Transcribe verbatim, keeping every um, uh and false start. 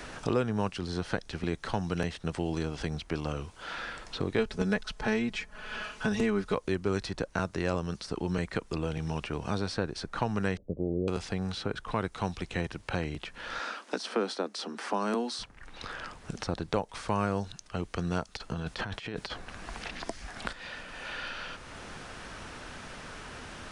A learning module is effectively a combination of all the other things below. So we'll go to the next page, and here we've got the ability to add the elements that will make up the learning module. As I said, it's a combination of all the other things, so it's quite a complicated page. Let's first add some files. Let's add a doc file, open that and attach it.